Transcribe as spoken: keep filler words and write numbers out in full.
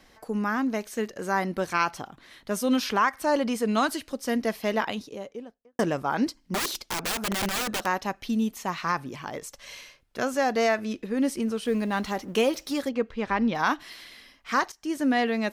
Koman wechselt seinen Berater. Das ist so eine Schlagzeile, die ist in neunzig Prozent der Fälle eigentlich eher irrelevant. Nicht aber, wenn der neue Berater Pini Zahavi heißt. Das ist ja der, wie Hoeneß ihn so schön genannt hat, geldgierige Piranha. Hat diese Meldung jetzt